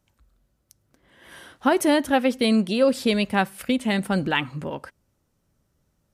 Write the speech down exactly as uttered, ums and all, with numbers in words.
Heute treffe ich den Geochemiker Friedhelm von Blankenburg.